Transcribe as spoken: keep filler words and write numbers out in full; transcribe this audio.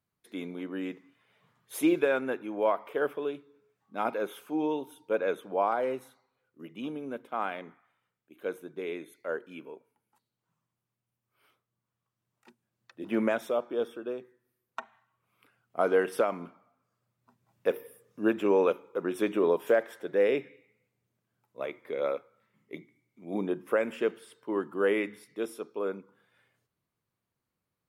We read, "See then that you walk carefully, not as fools, but as wise, redeeming the time, because the days are evil." Did you mess up yesterday? Are there some residual, residual effects today, like uh, wounded friendships, poor grades, discipline,